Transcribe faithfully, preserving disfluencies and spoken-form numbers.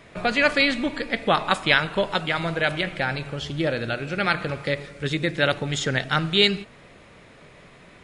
La pagina Facebook e qua a fianco abbiamo Andrea Biancani, consigliere della Regione Marche, nonché presidente della Commissione Ambiente.